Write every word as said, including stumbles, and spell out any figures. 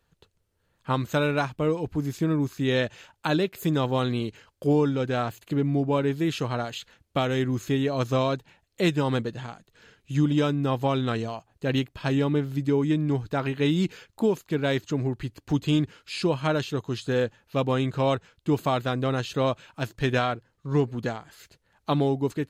همسر رهبر اپوزیسیون روسیه الکسی ناوالنی قول داده است که به مبارزه شوهرش برای روسیه آزاد ادامه بدهد. یولیا ناوالنایا در یک پیام ویدئویی نه دقیقه‌ای گفت که رئیس جمهور پوتین شوهرش را کشته و با این کار دو فرزندانش را از پدر ربوده است. اما او گفت که